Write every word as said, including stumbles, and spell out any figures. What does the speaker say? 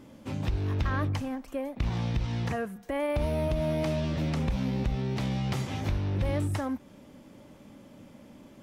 I can't get out of bed. There's some